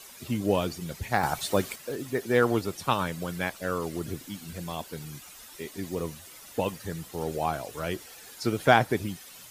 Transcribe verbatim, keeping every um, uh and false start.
he was in the past. Like, th- there was a time when that error would have eaten him up and it, it would have bugged him for a while, right? So the fact that he